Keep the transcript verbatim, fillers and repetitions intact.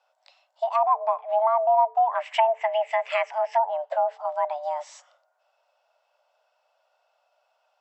He added that reliability of train services has also improved over the years.